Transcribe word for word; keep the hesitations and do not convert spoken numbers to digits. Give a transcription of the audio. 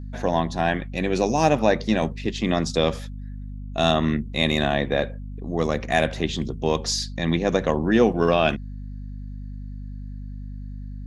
for a long time. And it was a lot of like, you know, pitching on stuff, um, Annie and I, that were like adaptations of books. And we had like a real run